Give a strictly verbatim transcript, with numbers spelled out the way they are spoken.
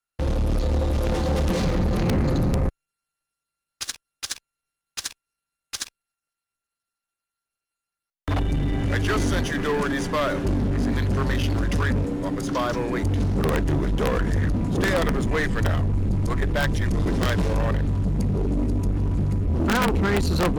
I just sent you Doherty's file. He's in information retrieval. Office five oh eight. What do I do with Doherty? Stay out of his way for now. We'll get back to you when we find more on him. Found traces of